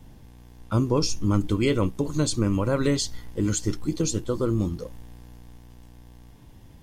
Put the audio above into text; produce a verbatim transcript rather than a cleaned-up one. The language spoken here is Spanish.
Ambos mantuvieron pugnas memorables en los circuitos de todo el mundo.